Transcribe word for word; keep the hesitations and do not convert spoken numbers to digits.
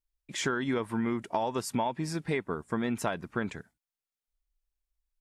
Make sure you have removed all the small pieces of paper from inside the printer.